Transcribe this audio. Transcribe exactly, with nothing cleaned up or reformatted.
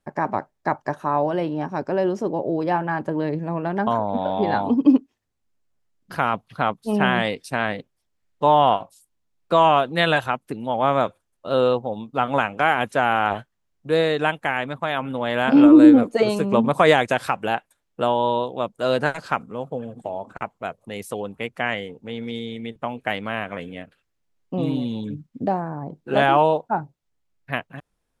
กับกับกับกับเขาอะไรอย่างเงี้ยค่ะก็เลยรู้สึกว่าโอ้ยาวนานจังเลยเราแล้วนั่งอ๋อ ฟังทีหลัง ครับครับอืใช่มใช่ก็ก็เนี่ยแหละครับถึงบอกว่าแบบเออผมหลังๆก็อาจจะด้วยร่างกายไม่ค่อยอำนวยแล้วอืมเราเลยแบบจริงรู้สึกเราไม่ค่อยอยากจะขับแล้วเราแบบเออถ้าขับเราคงขอขับแบบในโซนใกล้ๆไม่มีไม่ต้องไกลมากอะไรเงี้ยอืมอืมได้แล้วที่แล้วค่ะ ฮะ